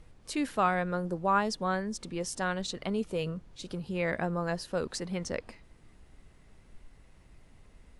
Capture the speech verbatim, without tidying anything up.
too far among the wise ones to be astonished at anything she can hear among us folks in Hintock.